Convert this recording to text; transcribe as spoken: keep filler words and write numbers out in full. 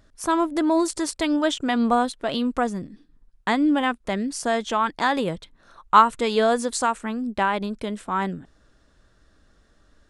Some of the most distinguished members were imprisoned, and one of them, Sir John Eliot, after years of suffering, died in confinement.